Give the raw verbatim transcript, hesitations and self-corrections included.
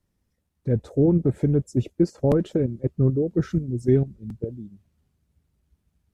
Der Thron befindet sich bis heute im Ethnologischen Museum in Berlin.